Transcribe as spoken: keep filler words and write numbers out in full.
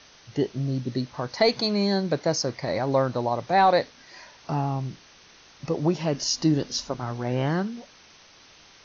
didn't need to be partaking in, but that's okay. I learned a lot about it. Um, but we had students from Iran,